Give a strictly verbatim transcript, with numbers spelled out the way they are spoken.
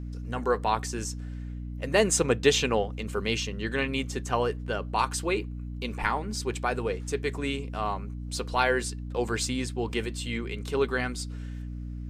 number of boxes, and then some additional information. You're going to need to tell it the box weight in pounds, which, by the way, typically um, suppliers overseas will give it to you in kilograms.